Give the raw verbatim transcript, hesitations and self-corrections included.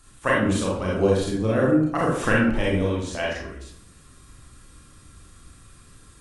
frighten yourself by voice. Our, our friend Paganelli saturates.